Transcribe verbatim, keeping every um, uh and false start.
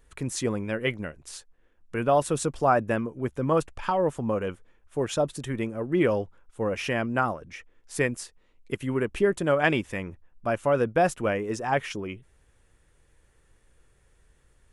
of concealing their ignorance, but it also supplied them with the most powerful motive for substituting a real for a sham knowledge, since, if you would appear to know anything, by far the best way is actually